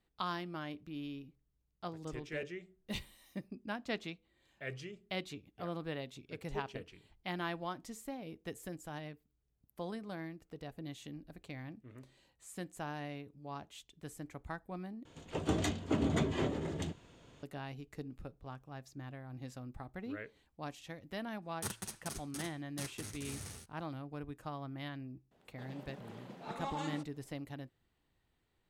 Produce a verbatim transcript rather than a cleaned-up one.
I might be a, a little bit edgy, not judgy, edgy, edgy, yeah. a little bit edgy. A it could happen. Edgy. And I want to say that since I've fully learned the definition of a Karen, mm-hmm. since I watched The Central Park Woman, the guy, he couldn't put Black Lives Matter on his own property, right. watched her. Then I watched a couple men, and there should be, I don't know, what do we call a man, Karen, but a couple men do the same kind of